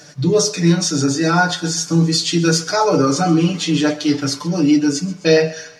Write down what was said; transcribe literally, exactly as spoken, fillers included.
Duas crianças asiáticas estão vestidas calorosamente em jaquetas coloridas em pé